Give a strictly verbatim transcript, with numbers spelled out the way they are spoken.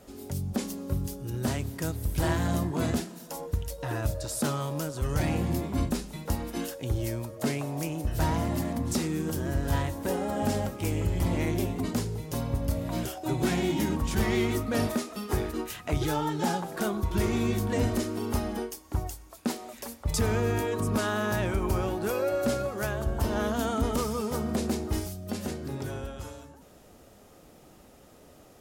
Like a flower after summer's rain, you bring me back to life again. The way you treat me, your love completely turns my world around. Love.